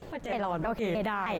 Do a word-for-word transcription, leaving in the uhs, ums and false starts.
เข้าใจร้อนโอเคได้